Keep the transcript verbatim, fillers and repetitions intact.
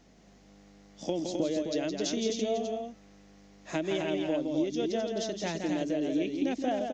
خمس باید جمع بشه یه جا، همه اموال یه جا جمع بشه تحت نظر یک نفر